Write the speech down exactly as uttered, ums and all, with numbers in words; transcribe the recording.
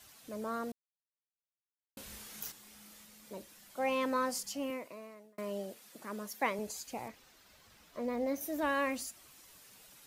my mom, my grandma's chair, and my grandma's friend's chair. And then this is our